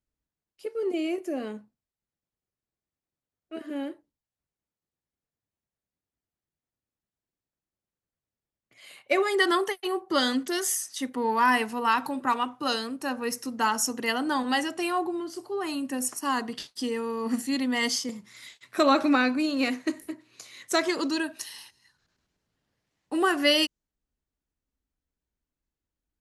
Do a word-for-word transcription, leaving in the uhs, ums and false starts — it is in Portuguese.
Que bonito. Aham. Eu ainda não tenho plantas, tipo, ah, eu vou lá comprar uma planta, vou estudar sobre ela, não, mas eu tenho algumas suculentas, sabe? Que que eu viro e mexe, coloco uma aguinha. Só que o duro, uma vez.